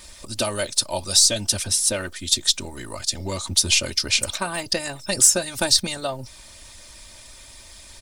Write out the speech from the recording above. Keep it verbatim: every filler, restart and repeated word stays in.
the director of the Centre for Therapeutic Story Writing. Welcome to the show, Tricia. Hi, Dale. Thanks for inviting me along.